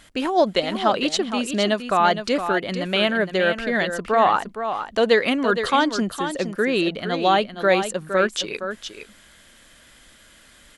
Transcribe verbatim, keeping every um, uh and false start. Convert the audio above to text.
Behold then Behold how each then, of these men of God, God differed in the manner of their appearance abroad, abroad, though their inward, though their consciences, inward consciences agreed in a like grace of virtue. Of virtue.